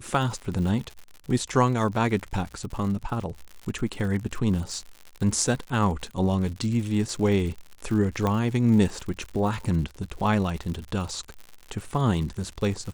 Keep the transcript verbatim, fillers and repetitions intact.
Fast for the night, we strung our baggage packs upon the paddle, which we carried between us, and set out along a devious way through a driving mist which blackened the twilight into dusk, to find this place of